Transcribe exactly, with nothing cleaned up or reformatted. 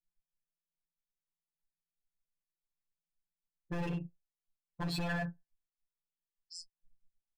Sí, o sea,